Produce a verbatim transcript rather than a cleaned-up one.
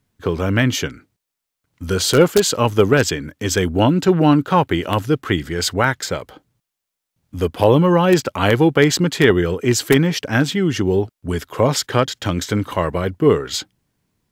dimension. The surface of the resin is a one-to-one copy of the previous wax-up. The polymerized I V O base material is finished as usual with cross-cut tungsten carbide burrs.